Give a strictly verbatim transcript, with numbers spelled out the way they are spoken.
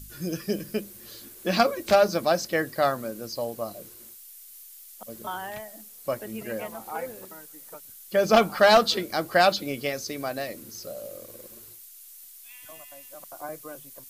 How many times have I scared Carmen this whole time? A lot. Fucking great. Because I'm crouching, I'm crouching and can't see my name, so... My eyebrows become